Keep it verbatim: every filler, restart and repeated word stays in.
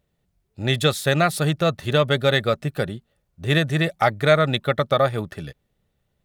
ନିଜ ସେନା ସହିତ ଧୀର ବେଗରେ ଗତିକରି ଧୀରେ ଧୀରେ ଆଗ୍ରାର ନିକଟତର ହେଉଥିଲେ ।